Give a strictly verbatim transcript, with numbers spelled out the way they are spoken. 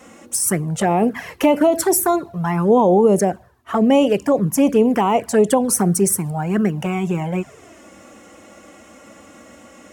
成長。其實佢嘅出身唔係好好嘅啫，後尾亦都唔知點解，最終甚至成為一名嘅耶利。